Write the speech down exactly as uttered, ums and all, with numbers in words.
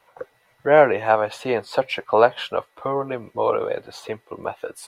Rarely have I seen such a collection of poorly motivated simple methods.